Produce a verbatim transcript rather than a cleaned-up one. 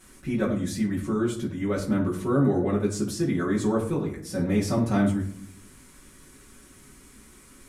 P W C refers to the U S member firm or one of its subsidiaries or affiliates and may sometimes refer